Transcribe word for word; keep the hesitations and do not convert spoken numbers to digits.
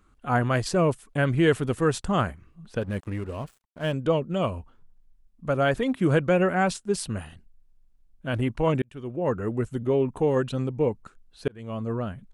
"I myself am here for the first time," said Nekhludoff, "and don't know. But I think you had better ask this man." And he pointed to the warder with the gold cords and the book, sitting on the right.